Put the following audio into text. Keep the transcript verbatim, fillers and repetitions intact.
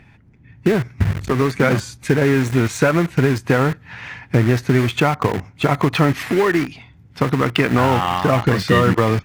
Yeah. So those guys, today is the seventh. Today is Derek, and yesterday was Jocko. Jocko turned forty. Talk about getting old. Oh, Jocko, sorry, brother.